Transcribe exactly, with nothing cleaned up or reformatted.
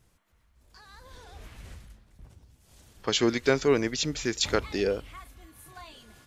Paşa öldükten sonra ne biçim bir ses çıkarttı ya.